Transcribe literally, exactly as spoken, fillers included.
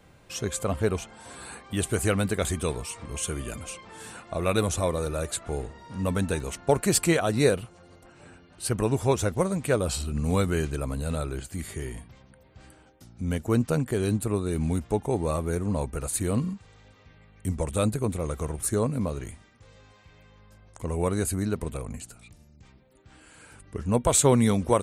extranjeros y especialmente casi todos los sevillanos. Hablaremos ahora de la Expo noventa y dos, porque es que ayer se produjo, ¿se acuerdan que a las nueve de la mañana les dije, me cuentan que dentro de muy poco va a haber una operación importante contra la corrupción en Madrid, con la Guardia Civil de protagonistas? Pues no pasó ni un cuarto